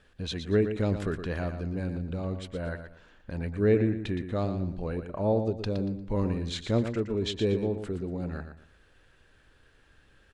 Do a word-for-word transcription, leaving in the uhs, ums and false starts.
It's a great comfort to have the men and dogs back, and a greater to contemplate all the ten ponies comfortably stabled for the winter.